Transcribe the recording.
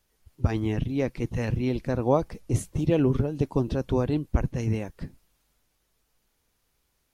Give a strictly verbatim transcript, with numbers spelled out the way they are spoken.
Baina herriak eta herri-elkargoak ez dira Lurralde Kontratuaren partaideak.